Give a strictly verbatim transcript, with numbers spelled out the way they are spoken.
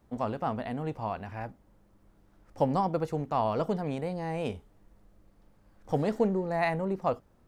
ผมก่อนหรือเปล่าเป็น annual report นะครับผมต้องเอาไปประชุมต่อแล้วคุณทำอย่างนี้ได้ไงผมให้คุณดูแล annual report